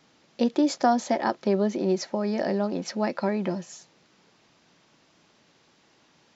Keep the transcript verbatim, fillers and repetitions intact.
eighty stalls set up tables in its foyer along its wide corridors